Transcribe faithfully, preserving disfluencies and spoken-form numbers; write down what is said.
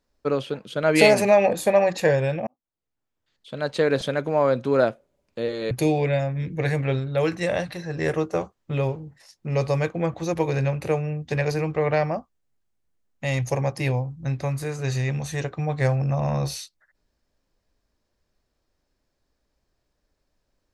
pero suena, suena Suena, bien, suena, mu- suena muy chévere, ¿no? suena chévere, suena como aventura. Eh, Cultura, mm, por ejemplo, la última vez que salí de ruta lo, lo tomé como excusa porque tenía, un, tra- un- tenía que hacer un programa eh, informativo. Entonces decidimos ir como que a unos